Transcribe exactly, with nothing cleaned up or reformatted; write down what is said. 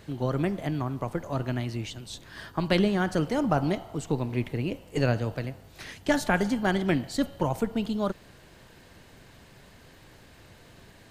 Government and non profit organisations. हम पहले यहाँ चलते हैं और बाद में उसको कंप्लीट करेंगे। इधर आ जाओ पहले। क्या स्ट्रैटेजिक मैनेजमेंट सिर्फ प्रॉफिट मेकिंग और